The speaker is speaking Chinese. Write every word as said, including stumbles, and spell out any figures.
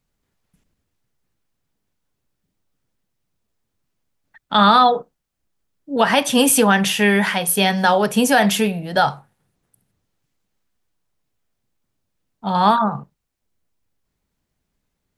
啊，我还挺喜欢吃海鲜的，我挺喜欢吃鱼的。哦